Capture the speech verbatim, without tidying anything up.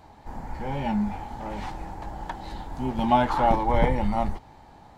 Okay, and I move the mics out of the way and not